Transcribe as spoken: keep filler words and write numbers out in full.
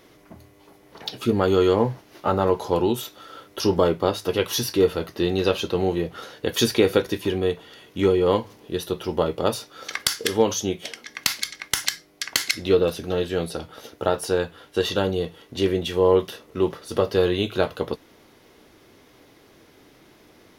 Firma Jojo, Analog Horus, True Bypass, tak jak wszystkie efekty, nie zawsze to mówię, jak wszystkie efekty firmy Jojo, jest to True Bypass. Włącznik, dioda sygnalizująca pracę, zasilanie dziewięć wolt lub z baterii, klapka pod...